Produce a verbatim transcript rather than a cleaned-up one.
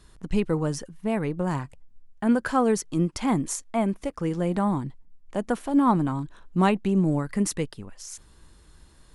The paper was very black, and the colors intense and thickly laid on, that the phenomenon might be more conspicuous.